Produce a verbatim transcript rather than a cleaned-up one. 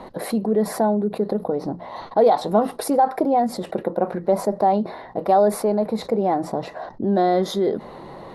figuração do que outra coisa. Aliás, vamos precisar de crianças, porque a própria peça tem aquela cena com as crianças, mas